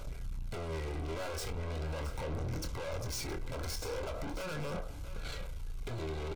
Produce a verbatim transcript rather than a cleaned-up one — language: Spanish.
eh, llegar a ese nivel de alcohol donde te puedas decir no, que esté de la puta, ¿no? Eh,